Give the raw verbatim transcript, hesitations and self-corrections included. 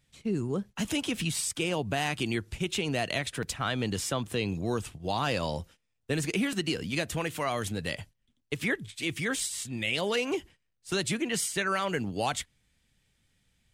two. I think if you scale back and you're pitching that extra time into something worthwhile, then it's, here's the deal. You got twenty-four hours in the day. If you're if you're snailing so that you can just sit around and watch